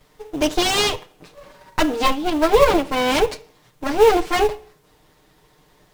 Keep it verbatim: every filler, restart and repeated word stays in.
देखिए अब यही वही एलिफेंट वही एलिफेंट